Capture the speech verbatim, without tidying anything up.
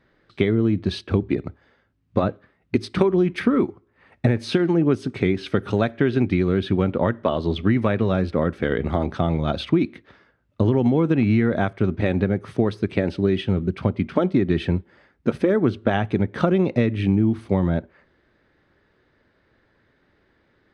scarily dystopian, but it's totally true. And it certainly was the case for collectors and dealers who went to Art Basel's revitalized art fair in Hong Kong last week. A little more than a year after the pandemic forced the cancellation of the twenty twenty edition, the fair was back in a cutting-edge new format